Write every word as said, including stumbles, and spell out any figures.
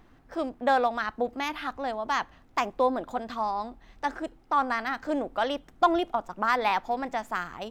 คือเดินลงมาปุ๊บแม่ทักเลยว่าแบบแต่งตัวเหมือนคนท้องแต่คือตอนนั้นอะคือหนูก็รีบต้องรีบออกจากบ้านแล้วเพราะมันจะสาย